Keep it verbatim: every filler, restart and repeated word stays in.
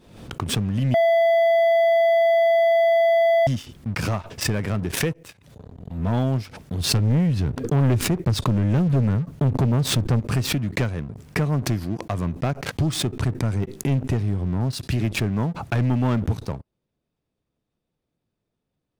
que nous sommes limités. Gras, c'est la grande fête. On mange, on s'amuse. On le fait parce que le lendemain, on commence ce temps précieux du carême. quarante jours avant Pâques pour se préparer intérieurement, spirituellement, à un moment important.